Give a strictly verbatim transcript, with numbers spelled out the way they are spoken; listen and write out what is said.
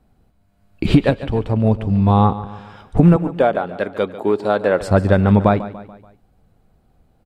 hidhattoota mootummaa humna guddaadhaan dargaggoota dararsaa jiran nama baay'ee